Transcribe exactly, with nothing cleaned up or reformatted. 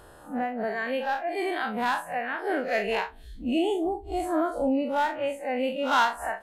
बनाने का प्रतिदिन अभ्यास करना शुरू कर दिया। गिनीज बुक के समक्ष उम्मीदवार पेश करने के बाद